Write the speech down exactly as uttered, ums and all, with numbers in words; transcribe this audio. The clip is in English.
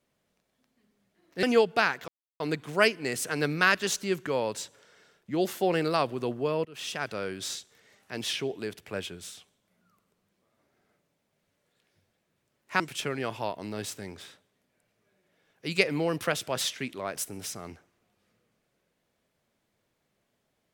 Turn your back on the greatness and the majesty of God, you'll fall in love with a world of shadows and short-lived pleasures. Have temperature in your heart on those things. Are you getting more impressed by streetlights than the sun?